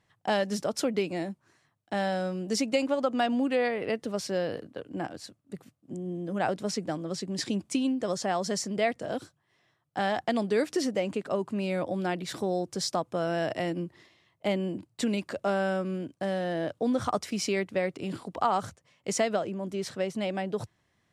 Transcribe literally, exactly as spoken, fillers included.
Uh, dus dat soort dingen. Um, dus ik denk wel dat mijn moeder... Toen was ze... Nou, ik, hoe oud was ik dan? Dan was ik misschien tien. Dan was zij al zesendertig. Uh, en dan durfde ze denk ik ook meer om naar die school te stappen. En, en toen ik um, uh, ondergeadviseerd werd in groep acht... is zij wel iemand die is geweest... Nee, mijn dochter